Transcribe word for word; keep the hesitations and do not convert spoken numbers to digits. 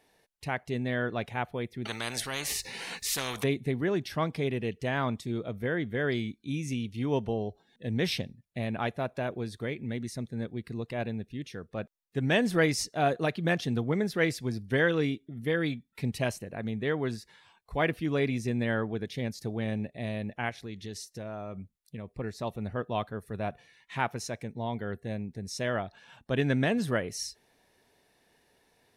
tacked in there like halfway through the men's race. So they, they really truncated it down to a very, very easy, viewable mission. And I thought that was great and maybe something that we could look at in the future. But the men's race, uh, like you mentioned, the women's race was very, very contested. I mean, there was quite a few ladies in there with a chance to win, and Ashley just, um, you know, put herself in the hurt locker for that half a second longer than than Sarah. But in the men's race,